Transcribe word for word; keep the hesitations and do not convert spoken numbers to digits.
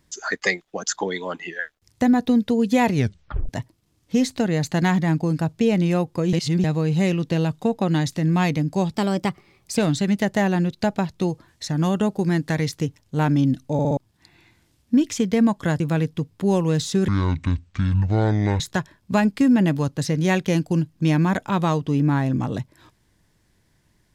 I think what's going on here. Tämä tuntuu järjettömältä. Historiasta nähdään, kuinka pieni joukko ihmisiä voi heilutella kokonaisten maiden kohtaloita. Se on se, mitä täällä nyt tapahtuu, sanoo dokumentaristi Lamin O. Miksi demokraatti valittu puolue syrjäytettiin vallasta vain kymmenen vuotta sen jälkeen, kun Myanmar avautui maailmalle?